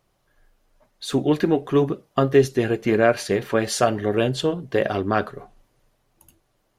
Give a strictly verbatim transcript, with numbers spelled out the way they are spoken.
Su último club antes de retirarse fue San Lorenzo de Almagro.